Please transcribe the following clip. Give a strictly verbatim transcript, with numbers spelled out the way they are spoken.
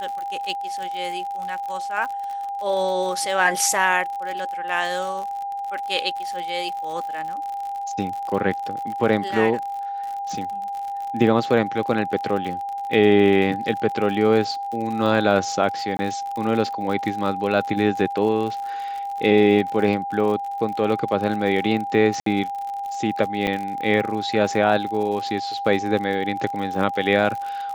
porque X o Y dijo una cosa, o se va a alzar por el otro lado porque X o Y dijo otra, ¿no? Sí, correcto. Por ejemplo, Claro. sí, Mm. digamos por ejemplo con el petróleo. Eh, el petróleo es una de las acciones, uno de los commodities más volátiles de todos. Eh, por ejemplo, con todo lo que pasa en el Medio Oriente, si, si también eh, Rusia hace algo, o si esos países del Medio Oriente comienzan a pelear,